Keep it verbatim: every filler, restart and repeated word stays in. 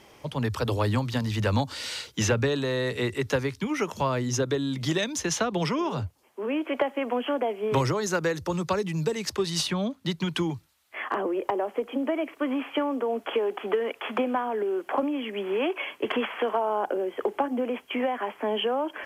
On est près de Royan, bien évidemment. Isabelle est, est, est avec nous, je crois. Isabelle Guilhem, c'est ça? Bonjour. Oui, tout à fait. Bonjour, David. Bonjour, Isabelle. Pour nous parler d'une belle exposition, dites-nous tout. Ah oui, alors c'est une belle exposition donc euh, qui, de, qui démarre le premier juillet et qui sera euh, au parc de l'Estuaire à Saint-Georges